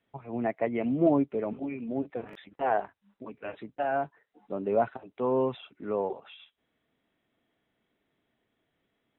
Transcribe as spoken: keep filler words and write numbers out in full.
es una calle muy, pero muy, muy transitada, muy transitada, donde bajan todos los